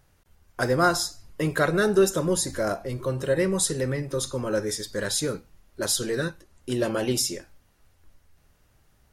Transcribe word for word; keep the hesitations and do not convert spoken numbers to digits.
Además, encarnando esta música encontraremos elementos como la desesperación, la soledad y la malicia.